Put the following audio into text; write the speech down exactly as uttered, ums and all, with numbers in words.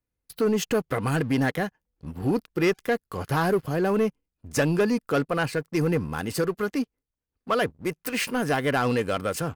वस्तुनिष्ठ प्रमाण बिनाका भूतप्रेतका कथाहरू फैलाउने जङ्गली कल्पनाशक्ति हुने मानिसहरूप्रति मलाई वितृष्णा जागेर आउने गर्दछ।